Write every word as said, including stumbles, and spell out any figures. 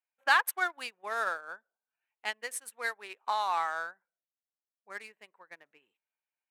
That's where we were, and this is where we are. Where do you think we're going to be?